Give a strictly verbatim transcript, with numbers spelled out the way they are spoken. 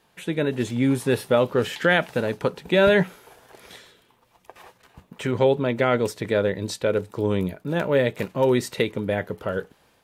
I'm actually going to just use this Velcro strap that I put together to hold my goggles together instead of gluing it. And that way I can always take them back apart